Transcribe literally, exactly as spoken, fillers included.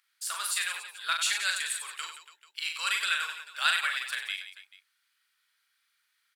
సమస్యను లక్ష్యంగా చేసుకుంటూ ఈ కోరికలను దారి మళ్లించండి.